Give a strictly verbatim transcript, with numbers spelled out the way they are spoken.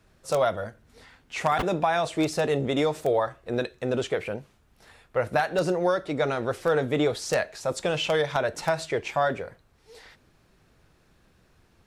whatsoever, try the BIOS reset in video four in the, in the description. But if that doesn't work, you're going to refer to video six. That's going to show you how to test your charger.